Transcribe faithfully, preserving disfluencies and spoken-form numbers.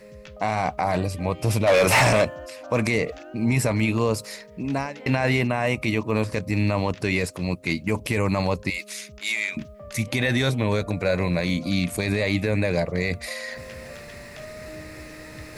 a, a las motos, la verdad. Porque mis amigos, nadie, nadie, nadie que yo conozca tiene una moto y es como que yo quiero una moto y, y si quiere Dios me voy a comprar una. Y, y fue de ahí de donde agarré